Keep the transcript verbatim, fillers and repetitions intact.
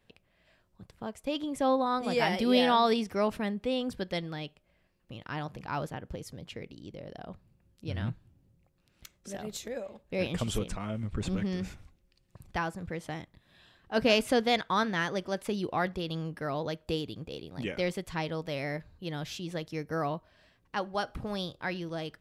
what the fuck's taking so long? Like, yeah, I'm doing yeah. all these girlfriend things, but then, like, I mean, I don't think I was at a place of maturity either, though. You mm-hmm. know? So, very true. Very it interesting. Comes with time and perspective. Mm-hmm. Thousand percent. Okay, so then on that, like, let's say you are dating a girl, like, dating, dating. Like, yeah. there's a title there. You know, she's, like, your girl. At what point are you like,